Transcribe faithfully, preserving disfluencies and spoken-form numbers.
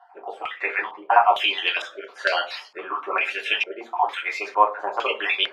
sono intervenuti a fine dell'ultima manifestazione di giovedì scorso, che si è svolta senza problemi